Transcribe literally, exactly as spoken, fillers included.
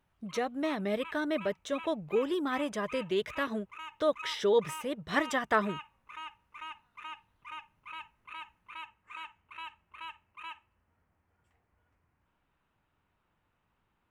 जब मैं अमेरिका में बच्चों को गोली मारे जाते देखता हूँ तो क्षोभ से भर जाता हूँ।